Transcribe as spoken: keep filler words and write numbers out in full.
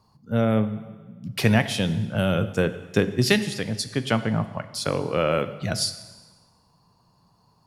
uh, connection uh, that that is interesting. It's a good jumping off point. So uh, yes.